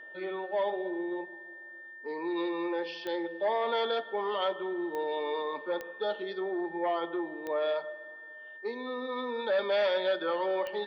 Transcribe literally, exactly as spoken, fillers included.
الغرور إن الشيطان لكم عدو فاتخذوه عدوا إنما يدعو